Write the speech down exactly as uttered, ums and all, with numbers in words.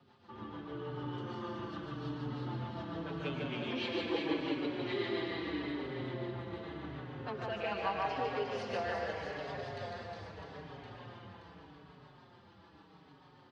Looks like I'm off to a good start.